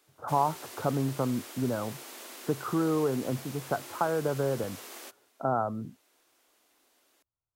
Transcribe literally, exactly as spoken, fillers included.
talk coming from, you know, the crew, and, and she just got tired of it. And um,